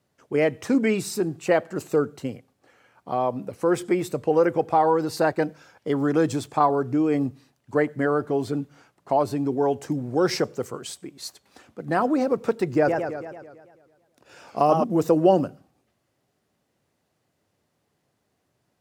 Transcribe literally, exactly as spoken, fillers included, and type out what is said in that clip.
We had two beasts in chapter thirteen. Um, the first beast, the political power. The second, a religious power doing great miracles and causing the world to worship the first beast. But now we have it put together yeah, yeah, yeah, yeah, yeah. Um, with a woman.